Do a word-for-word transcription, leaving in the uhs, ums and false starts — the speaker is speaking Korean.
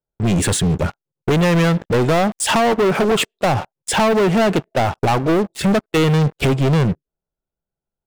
있었습니다. 왜냐하면 내가 사업을 하고 싶다, 사업을 해야겠다 라고 생각되는 계기는